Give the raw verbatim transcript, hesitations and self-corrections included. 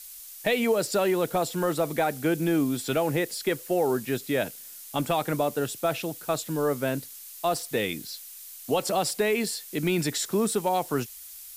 Hey, U S Cellular customers, I've got good news, so don't hit skip forward just yet. I'm talking about their special customer event, Us Days. What's Us Days? It means exclusive offers